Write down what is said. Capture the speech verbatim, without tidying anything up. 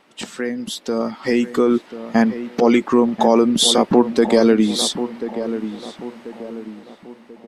which frames the vehicle and polychrome columns support the galleries.